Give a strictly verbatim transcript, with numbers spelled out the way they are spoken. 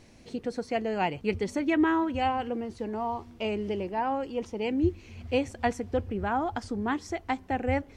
registro social de hogares. Y el tercer llamado, ya lo mencionó el delegado y el Ceremi, es al sector privado a sumarse a esta red